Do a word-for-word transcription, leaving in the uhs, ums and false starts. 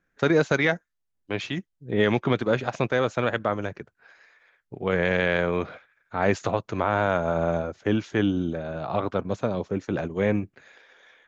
طريقه سريعه. ماشي، هي ممكن ما تبقاش احسن طريقه بس انا بحب اعملها كده. وعايز تحط معاها فلفل آه، اخضر مثلا او فلفل الوان.